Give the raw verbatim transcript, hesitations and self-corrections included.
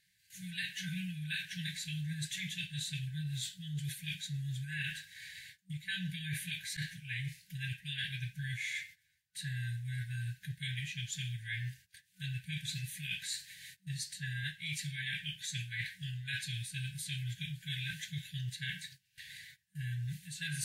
For electron or electronic solder, there's two types of solder. There's ones with flux and ones without. You can buy flux separately and then apply it with a brush to whatever components you're soldering. And the purpose of the flux is to eat away at oxide on metal so that the solder's got good electrical contact. Um, it says